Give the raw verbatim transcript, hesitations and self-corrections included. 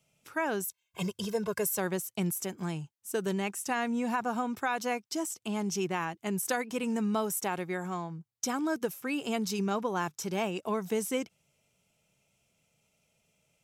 pros, and even book a service instantly. So the next time you have a home project, just Angie that and start getting the most out of your home. Download the free Angie mobile app today or visit